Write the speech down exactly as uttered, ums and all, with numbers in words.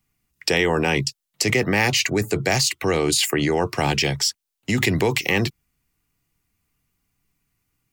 day or night, to get matched with the best pros for your projects. You can book and